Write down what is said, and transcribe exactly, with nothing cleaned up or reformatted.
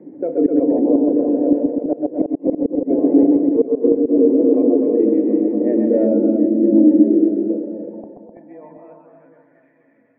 And uh,